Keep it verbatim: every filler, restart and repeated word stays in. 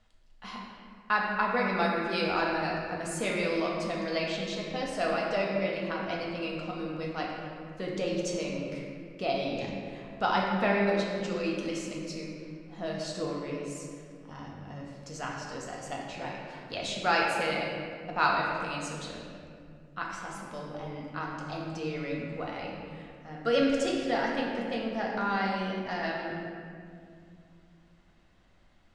I, I wrote in my review, I'm a, I'm a serial long-term relationshipper, so I don't really have anything in common with like the dating game. Yeah. But I very much enjoyed listening to her stories um, of disasters, et cetera. Yeah, she writes it about everything in such an accessible and, and endearing way. Uh, but in particular, I think the thing that I um,